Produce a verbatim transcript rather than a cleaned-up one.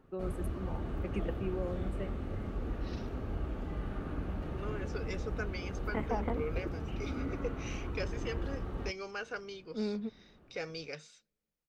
es como equitativo, no sé. No, eso, eso también es parte del problema, es que casi siempre tengo más amigos uh-huh. que amigas.